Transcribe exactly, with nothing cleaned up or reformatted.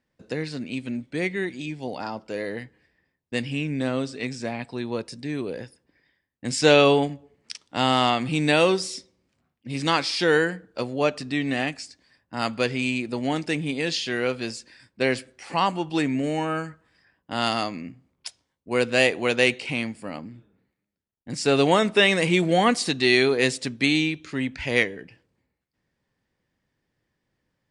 But there's an even bigger evil out there than he knows exactly what to do with. And so um, he knows he's not sure of what to do next, uh, but he the one thing he is sure of is there's probably more um, where they where they came from. And so the one thing that he wants to do is to be prepared.